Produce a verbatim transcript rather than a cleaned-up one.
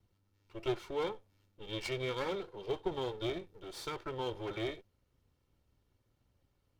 Toutefois, il est général recommandé de simplement voler